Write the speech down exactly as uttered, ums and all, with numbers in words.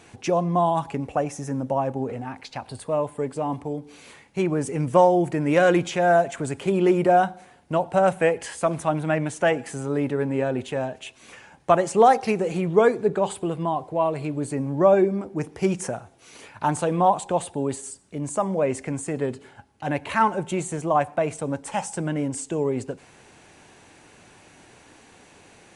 John Mark in places in the Bible, in Acts chapter twelve, for example. He was involved in the early church, was a key leader, not perfect, sometimes made mistakes as a leader in the early church. But it's likely that he wrote the Gospel of Mark while he was in Rome with Peter. And so Mark's Gospel is in some ways considered an account of Jesus' life based on the testimony and stories that